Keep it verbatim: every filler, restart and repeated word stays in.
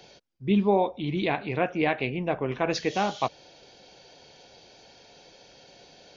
Bilbo Hiria Irratiak egindako elkarrizketa paperez.